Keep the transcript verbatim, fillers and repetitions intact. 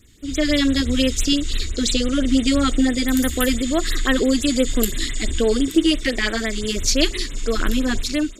জায়গায় আমরা ঘুরেছি, তো সেগুলোর ভিডিও আপনাদের আমরা পরে দিব। আর ওই যে দেখুন একটা ওই দিকে একটা দাদা দাঁড়িয়েছে, তো আমি ভাবছিলাম